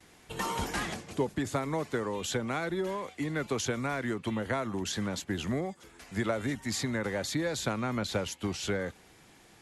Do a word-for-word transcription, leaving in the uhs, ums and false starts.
Το πιθανότερο σενάριο είναι το σενάριο του μεγάλου συνασπισμού, δηλαδή της συνεργασίας ανάμεσα στους